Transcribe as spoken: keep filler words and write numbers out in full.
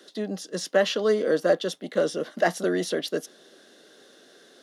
students especially, or is that just because of that's the research that's